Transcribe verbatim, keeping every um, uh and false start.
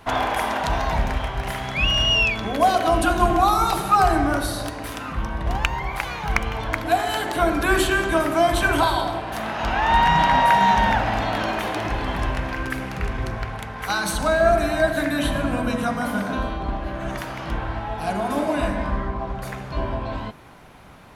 Welcome to the world famous air-conditioned convention hall. I swear the air conditioning will be coming back. I don't know when.